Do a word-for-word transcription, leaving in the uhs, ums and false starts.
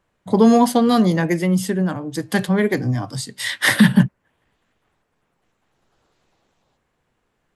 子供がそんなに投げ銭するなら絶対止めるけどね、私。